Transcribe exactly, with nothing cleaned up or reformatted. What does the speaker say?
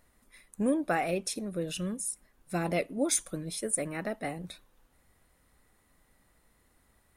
Nun bei Eighteen Visions war der ursprüngliche Sänger der Band.